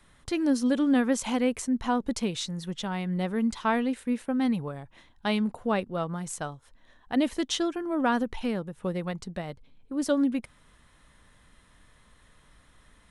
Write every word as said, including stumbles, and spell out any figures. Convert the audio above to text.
Those little nervous headaches and palpitations which I am never entirely free from anywhere, I am quite well myself, and if the children were rather pale before they went to bed, it was only because